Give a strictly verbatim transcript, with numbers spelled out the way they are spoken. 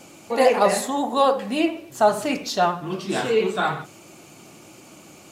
al sugo di salsiccia. Lucia, sì. Scusa.